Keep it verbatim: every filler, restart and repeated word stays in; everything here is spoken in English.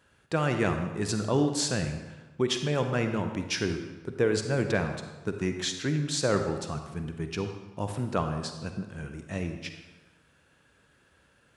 Die young is an old saying which may or may not be true, but there is no doubt that the extreme cerebral type of individual often dies at an early age.